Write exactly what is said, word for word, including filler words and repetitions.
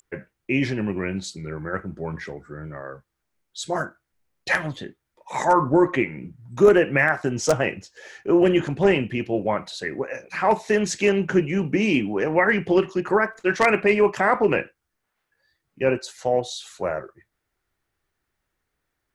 Asian immigrants and their American-born children are smart, talented, hardworking, good at math and science. When you complain, people want to say, how thin-skinned could you be? Why are you politically correct? They're trying to pay you a compliment. Yet it's false flattery.